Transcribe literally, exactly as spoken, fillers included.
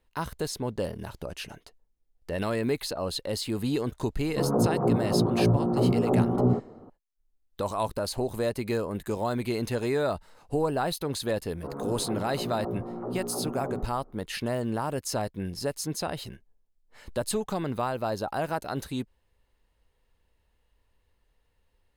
Achtes Modell nach Deutschland. Der neue Mix aus S U V und Coupé ist zeitgemäß und sportlich elegant. Doch auch das hochwertige und geräumige Interieur, hohe Leistungswerte mit großen Reichweiten, jetzt sogar gepaart mit schnellen Ladezeiten, setzen Zeichen. Dazu kommen wahlweise Allradantrieb,